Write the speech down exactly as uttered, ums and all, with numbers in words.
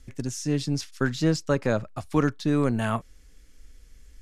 the decisions for just like a, a foot or two, and now